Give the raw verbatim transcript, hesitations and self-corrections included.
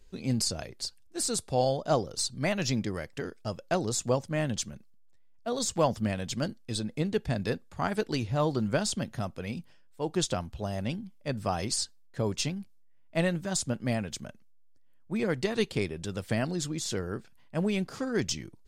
Insights. This is Paul Ellis, Managing Director of Ellis Wealth Management. Ellis Wealth Management is an independent, privately held investment company focused on planning, advice, coaching, and investment management. We are dedicated to the families we serve, and we encourage you